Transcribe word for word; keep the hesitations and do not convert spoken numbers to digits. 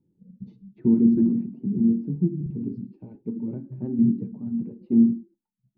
Iki cyorezo gifite ibimenyetso nk'iby'icyorezo cya Ebola kandi bijya kwandura kimwe.